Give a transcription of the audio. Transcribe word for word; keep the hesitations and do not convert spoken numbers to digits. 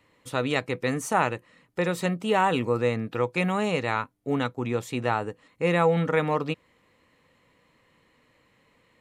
sabía qué pensar, pero sentía algo dentro, que no era una curiosidad, era un remordimiento.